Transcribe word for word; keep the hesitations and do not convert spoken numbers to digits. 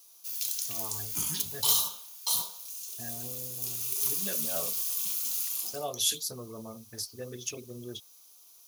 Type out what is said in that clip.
Vay. Ee, bilmiyorum ya. Sen alışıksın o zaman. Eskiden beri çok gündür.